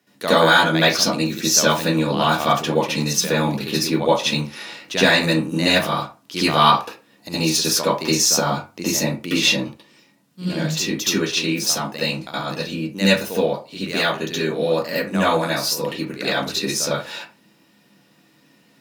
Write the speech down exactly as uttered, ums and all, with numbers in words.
go out and make something of yourself in your life after watching this film, because you're watching Jamin never give up, and he's just got this uh, this ambition, you know, to, to achieve something uh, that he never thought he'd be able to do, or no one else thought he would be able to. So